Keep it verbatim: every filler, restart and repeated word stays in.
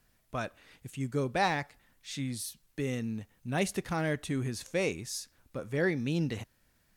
But if you go back, she's been nice to Connor to his face, but very mean to him.